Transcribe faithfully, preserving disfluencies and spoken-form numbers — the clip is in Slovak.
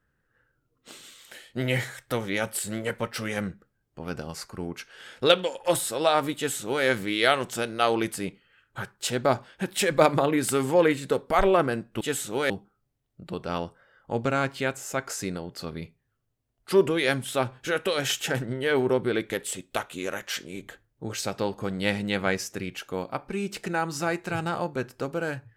Nech to viac nepočujem, povedal Scrooge, lebo oslávite svoje Vianoce na ulici. A teba, teba mali zvoliť do parlamentu, svoje, dodal, obrátiac sa k synovcovi. Čudujem sa, že to ešte neurobili, keď si taký rečník. Už sa toľko nehnevaj, stričko, a príď k nám zajtra na obed, dobre?